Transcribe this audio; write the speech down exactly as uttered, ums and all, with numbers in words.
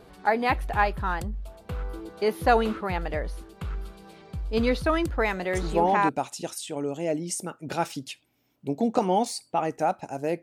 Our next icon is sewing parameters. In your sewing parameters, you have... de partir sur le réalisme graphique. Donc on commence par étapes avec